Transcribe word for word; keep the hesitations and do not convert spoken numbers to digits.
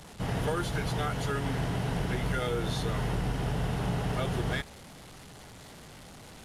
First, it's not true because um, of the man.